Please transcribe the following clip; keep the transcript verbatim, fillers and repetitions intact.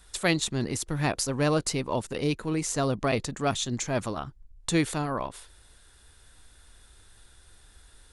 Frenchman is perhaps a relative of the equally celebrated Russian traveller Tufarov.